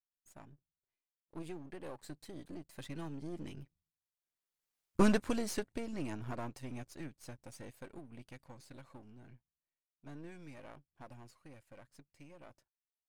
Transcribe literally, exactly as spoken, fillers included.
Sam, och gjorde det också tydligt för sin omgivning. Under polisutbildningen hade han tvingats utsätta sig för olika konstellationer, men numera hade hans chefer accepterat